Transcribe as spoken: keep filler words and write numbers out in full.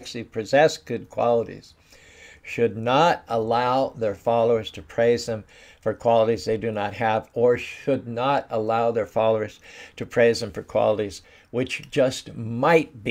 actually possess good qualities should not allow their followers to praise them for qualities they do not have, or should not allow their followers to praise them for qualities which just might be